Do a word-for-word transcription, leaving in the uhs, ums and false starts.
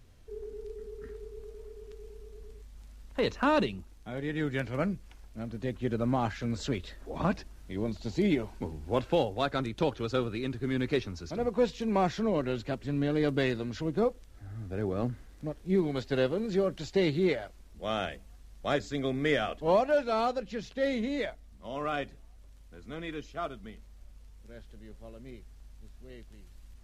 Hey, it's Harding. How do you do, gentlemen? I'm to take you to the Martian suite. What? He wants to see you. Well, what for? Why can't he talk to us over the intercommunication system? I never question Martian orders, Captain. Merely obey them. Shall we go? Oh, very well. Not you, Mister Evans. You're to stay here. Why? Why single me out? Orders are that you stay here. All right. There's no need to shout at me. The rest of you follow me. This way, please.